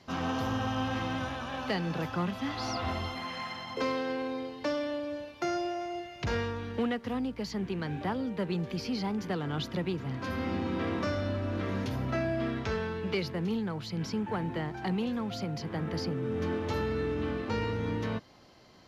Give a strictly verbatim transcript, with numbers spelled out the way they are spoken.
Te'n recordes? Una crònica sentimental de vint-i-sis anys de la nostra vida. Des de mil nou-cents cinquanta a mil nou-cents setanta-cinc.